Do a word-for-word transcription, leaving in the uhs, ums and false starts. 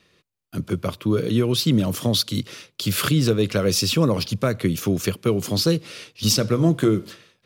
un peu partout ailleurs aussi, mais en France qui, qui frise avec la récession. Alors je ne dis pas qu'il faut faire peur aux Français, je dis simplement que